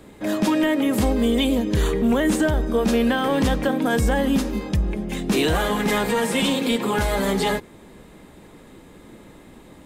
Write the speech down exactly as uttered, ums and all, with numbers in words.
Unanivumilia mwenzako mimi naona kama zalimu, ila unavyozidi kulala njaa